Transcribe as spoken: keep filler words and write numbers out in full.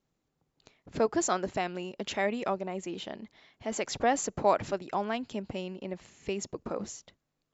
Focus on the Family, a charity organisation, has expressed support for the online campaign in a Facebook post.